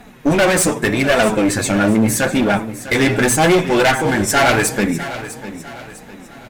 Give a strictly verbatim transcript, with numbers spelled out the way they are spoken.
Una vez obtenida la autorización administrativa, el empresario podrá comenzar a despedir.